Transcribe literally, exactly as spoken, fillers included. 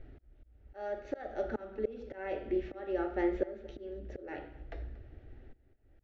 A third accomplice died before the offenders came to light.